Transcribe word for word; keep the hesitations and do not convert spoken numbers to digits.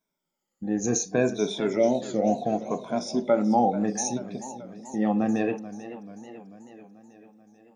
Les espèces de ce genre se rencontrent principalement au Mexique et en Amérique du Sud.